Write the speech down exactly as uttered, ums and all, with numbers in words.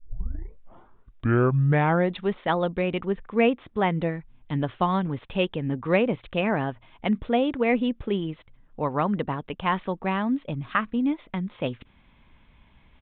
Their marriage was celebrated with great splendor, and the fawn was taken the greatest care of, and played where he pleased, or roamed about the castle grounds in happiness and safety.